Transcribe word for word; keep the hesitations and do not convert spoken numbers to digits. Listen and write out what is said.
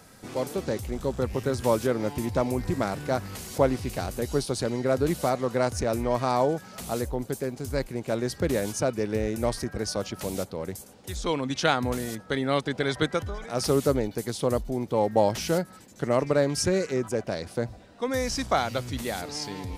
supporto tecnico per poter svolgere un'attività multimarca qualificata, e questo siamo in grado di farlo grazie al know-how, alle competenze tecniche e all'esperienza dei nostri tre soci fondatori. Chi sono, diciamoli, per i nostri telespettatori? Assolutamente, che sono appunto Bosch, Knorr-Bremse e Z F. Come si fa ad affiliarsi?